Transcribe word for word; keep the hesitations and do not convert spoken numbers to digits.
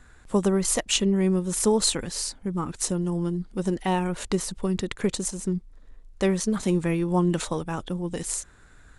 "For the reception-room of a sorceress," remarked Sir Norman, with an air of disappointed criticism. "There is nothing very wonderful about all this."